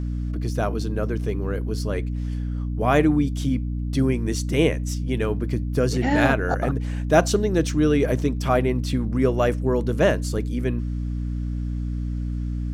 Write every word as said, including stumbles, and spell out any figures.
because that was another thing where it was like, why do we keep doing this dance, you know, because does it yeah. matter? And that's something that's really, I think, tied into real life world events. Like even